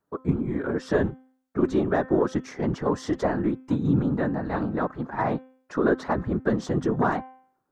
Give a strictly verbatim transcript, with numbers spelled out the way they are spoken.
孕育而生。如今 Red Bull 是全球市占率第一名的能量饮料品牌。除了产品本身之外，